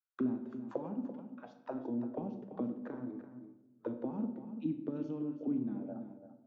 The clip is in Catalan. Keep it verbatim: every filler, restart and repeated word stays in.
Plat fort està compost per carn de porc i pèsol cuinada.